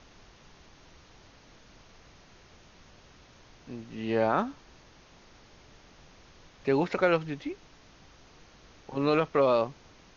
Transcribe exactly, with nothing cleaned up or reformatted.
Ya. ¿Te gusta Call of Duty? ¿O no lo has probado?